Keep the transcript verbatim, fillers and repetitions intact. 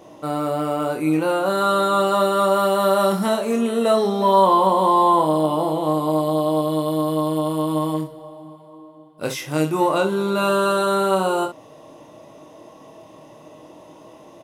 لا إله إلا الله أشهد أن لا